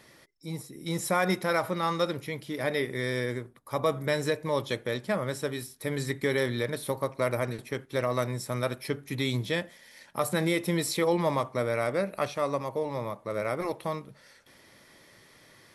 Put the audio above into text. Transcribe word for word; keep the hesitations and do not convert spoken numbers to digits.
İns- İnsani tarafını anladım çünkü hani e, kaba bir benzetme olacak belki ama mesela biz temizlik görevlilerine sokaklarda hani çöpleri alan insanlara çöpçü deyince aslında niyetimiz şey olmamakla beraber aşağılamak olmamakla beraber o ton